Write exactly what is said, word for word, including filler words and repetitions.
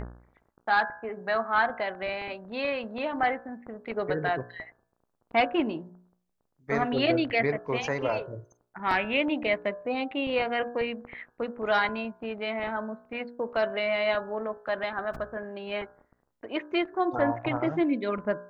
साथ के व्यवहार कर रहे हैं, ये ये हमारी संस्कृति को बिल्कुल बताता है है कि नहीं? तो हम बिल्कुल ये नहीं बिल्कुल कह सकते बिल्कुल हैं सही बात कि, है। हाँ ये नहीं कह सकते हैं कि अगर कोई कोई पुरानी चीजें हैं हम उस चीज को कर रहे हैं या वो लोग कर रहे हैं हमें पसंद नहीं है, तो इस चीज को हम हाँ संस्कृति हाँ। से नहीं जोड़ सकते।